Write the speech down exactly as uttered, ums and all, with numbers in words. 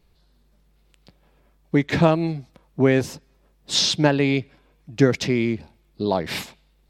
We come with smelly, dirty life.